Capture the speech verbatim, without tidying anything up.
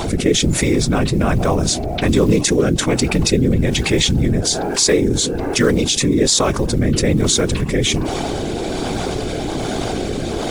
Vacation fee is ninety-nine dollars, and you'll need to earn twenty continuing education units, S A Us, during each two-year cycle to maintain your certification.